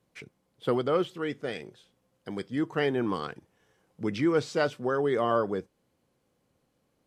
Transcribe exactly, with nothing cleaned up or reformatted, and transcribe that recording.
So with those three things, and with Ukraine in mind, would you assess where we are with